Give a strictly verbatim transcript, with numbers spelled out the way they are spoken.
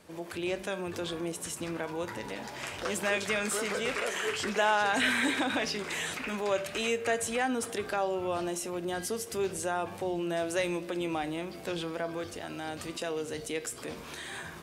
Буклета, мы тоже вместе с ним работали. Не знаю, где он сидит. Да, очень. Вот. И Татьяну Стрекалову, она сегодня отсутствует за полное взаимопонимание. Тоже в работе она отвечала за тексты.